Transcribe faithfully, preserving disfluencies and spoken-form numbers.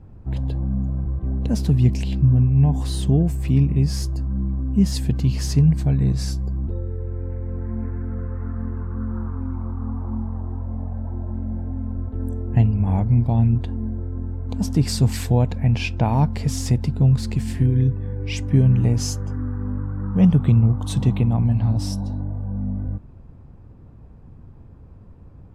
dass du wirklich nur noch so viel isst, wie es für dich sinnvoll ist. Ein Magenband, das dich sofort ein starkes Sättigungsgefühl spüren lässt, wenn du genug zu dir genommen hast.